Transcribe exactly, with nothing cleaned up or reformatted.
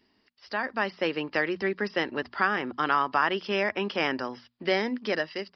Start by saving thirty-three percent with Prime on all body care and candles. Then get a fifty